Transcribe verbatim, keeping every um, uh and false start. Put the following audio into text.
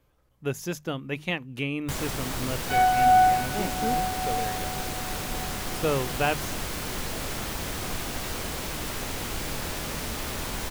the system. They can't gain the system unless they're in a management group. So there you go. So that's